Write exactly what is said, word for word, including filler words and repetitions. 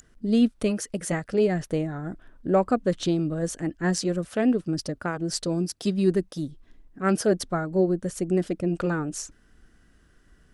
Leave things exactly as they are, lock up the chambers, and as you're a friend of Mister Cardlestone's, give you the key, answered Spargo with a significant glance.